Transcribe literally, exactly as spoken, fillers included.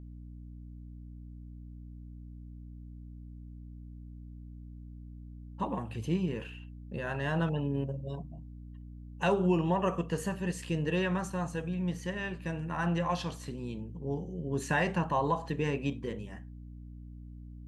طبعا كتير. يعني انا من اول مره كنت اسافر اسكندريه مثلا على سبيل المثال كان عندي عشر سنين، و- وساعتها تعلقت بيها جدا يعني.